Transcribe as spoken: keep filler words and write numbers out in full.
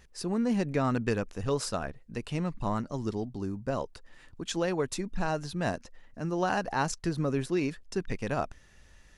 So when they had gone a bit up the hillside, they came upon a little blue belt, which lay where two paths met, and the lad asked his mother's leave to pick it up.